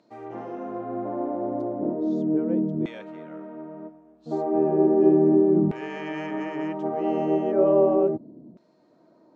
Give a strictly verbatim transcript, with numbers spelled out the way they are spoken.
Spirit, we are here. Spirit, we are